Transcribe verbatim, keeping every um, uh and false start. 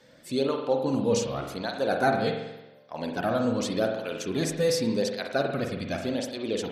Cielo poco nuboso. Al final de la tarde aumentará la nubosidad por el sureste sin descartar precipitaciones débiles